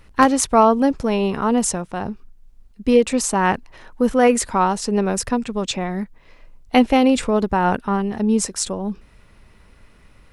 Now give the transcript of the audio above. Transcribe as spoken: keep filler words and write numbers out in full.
Ada sprawled limply on a sofa. Beatrice sat, with legs crossed in the most comfortable chair, and Fanny twirled about on a music stool.